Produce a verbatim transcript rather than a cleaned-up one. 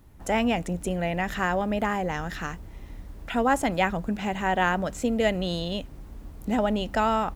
แจ้งอย่างจริงๆเลยนะคะว่าไม่ได้แล้วค่ะเพราะว่าสัญญาของคุณแพรธาราหมดสิ้นเดือนนี้และวันนี้ก็